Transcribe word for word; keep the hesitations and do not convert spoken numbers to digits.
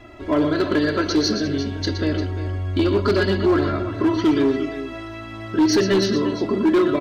వాళ్ళ మీద ప్రయోగాలు చేశారని చెప్పారు. ఏ ఒక్కదానికి కూడా ప్రూఫ్లు లేవు. రీసెంట్ డేస్ లో ఒక వీడియో